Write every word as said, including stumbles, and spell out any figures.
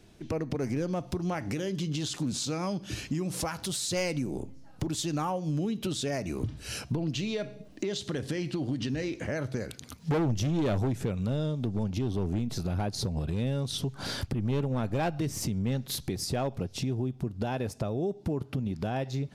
para o programa por uma grande discussão e um fato sério, por sinal muito sério. Bom dia, ex-prefeito Rudinei Herter. Bom dia, Rui Fernando, bom dia aos ouvintes da Rádio São Lourenço. Primeiro, um agradecimento especial para ti, Rui, por dar esta oportunidade